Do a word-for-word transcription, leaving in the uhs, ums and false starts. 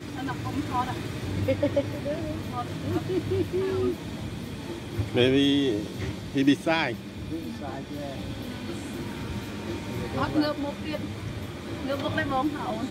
Maybe he beside. Beside, yeah. Hot nước một tiền, nước một cái bóng hậu.